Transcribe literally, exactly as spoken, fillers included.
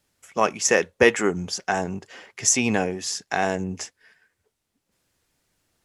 like you said, bedrooms and casinos and